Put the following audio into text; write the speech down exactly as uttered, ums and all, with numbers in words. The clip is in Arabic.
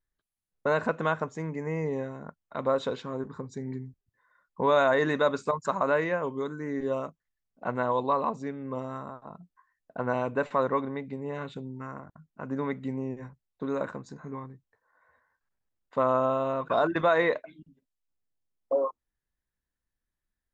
فانا خدت معاه خمسين جنيه، آه، ابقى اشقشق عليه ب خمسين جنيه. هو قايل لي بقى بيستنصح عليا وبيقول لي آه، انا والله العظيم آه، انا دافع للراجل مية جنيه عشان آه، اديله مية جنيه. قلت له لا، خمسين حلو عليك. ف... فقال لي بقى ايه.